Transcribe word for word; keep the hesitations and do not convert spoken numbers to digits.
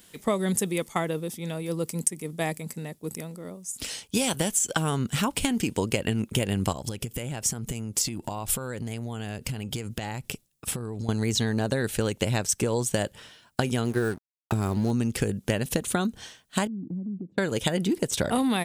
program to be a part of if, you know, you're looking to give back and connect with young girls. Yeah, that's um, how can people get in, get involved? Like if they have something to offer and they want to kind of give back for one reason or another, or feel like they have skills that a younger um, woman could benefit from, how do you, how do you get started? Like, how did you get started? Oh my